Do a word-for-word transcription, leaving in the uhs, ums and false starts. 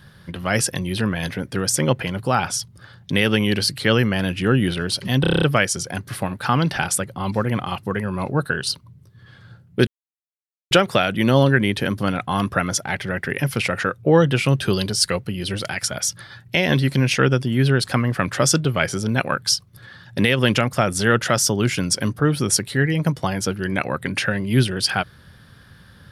device and user management through a single pane of glass, enabling you to securely manage your users and devices and perform common tasks like onboarding and offboarding remote workers. With Jump Cloud, you no longer need to implement an on-premise Active Directory infrastructure or additional tooling to scope a user's access, and you can ensure that the user is coming from trusted devices and networks. Enabling Jump Cloud's Zero Trust solutions improves the security and compliance of your network, ensuring users have